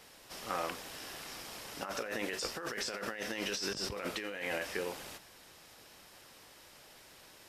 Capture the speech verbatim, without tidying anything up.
Um, not that I think it's a perfect setup or anything, just this is what I'm doing, and I feel